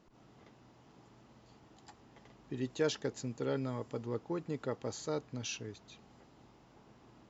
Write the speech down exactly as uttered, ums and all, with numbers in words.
перетяжка центрального подлокотника посад на шесть